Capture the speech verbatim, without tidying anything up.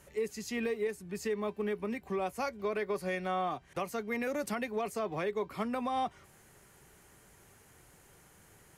एसीसीले yes विषयमा कुनै पनि खुलासा गरेको छैन। दर्शकबिनहरु, क्षणिक वर्षा भएको खण्डमा